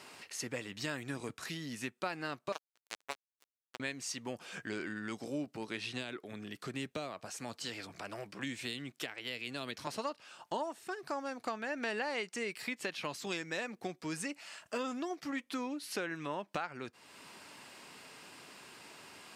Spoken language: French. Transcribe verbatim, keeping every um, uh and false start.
C'est bel et bien une reprise et pas n'importe. Même si bon, le, le groupe original, on ne les connaît pas, on va pas se mentir, ils n'ont pas non plus fait une carrière énorme et transcendante. Enfin, quand même, quand même, elle a été écrite, cette chanson, et même composée un an plus tôt seulement par l'auteur.